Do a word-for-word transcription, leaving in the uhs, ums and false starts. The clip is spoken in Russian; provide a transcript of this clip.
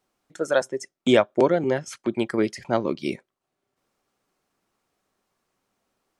возрастать и опора на спутниковые технологии.